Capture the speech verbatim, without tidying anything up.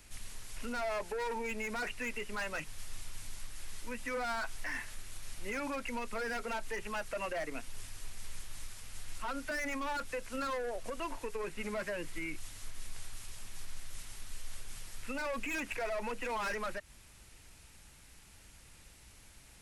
砂は暴風に巻きついてしまいました。牛は身動きも取れなくなってしまったのであります。反対に回って綱をほどくことを知りませんし、綱を切る力はもちろんありません。